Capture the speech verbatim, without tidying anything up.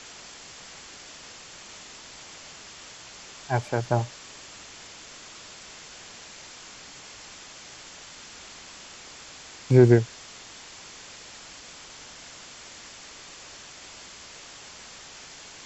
अच्छा अच्छा। जी जी।